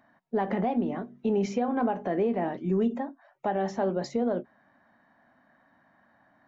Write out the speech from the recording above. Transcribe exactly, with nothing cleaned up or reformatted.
L'Acadèmia inicià una vertadera lluita per a la salvació del